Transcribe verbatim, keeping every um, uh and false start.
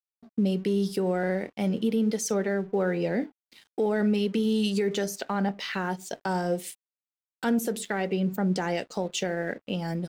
Maybe you're an eating disorder warrior, or maybe you're just on a path of unsubscribing from diet culture and